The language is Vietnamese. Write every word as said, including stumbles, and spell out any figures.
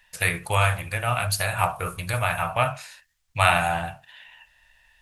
thì qua những cái đó em sẽ học được những cái bài học á, mà